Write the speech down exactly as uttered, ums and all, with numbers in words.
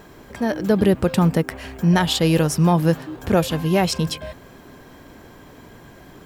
Na dobry początek naszej rozmowy proszę wyjaśnić,